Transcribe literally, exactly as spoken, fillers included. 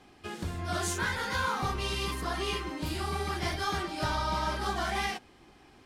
دشمنو ناامید کنیم میون دنیا دوباره.